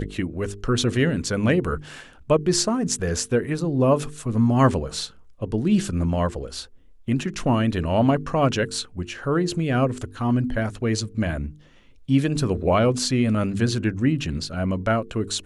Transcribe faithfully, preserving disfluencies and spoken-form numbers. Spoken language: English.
execute with perseverance and labor. But besides this, there is a love for the marvelous, a belief in the marvelous, intertwined in all my projects, which hurries me out of the common pathways of men, even to the wild sea and unvisited regions I am about to explore.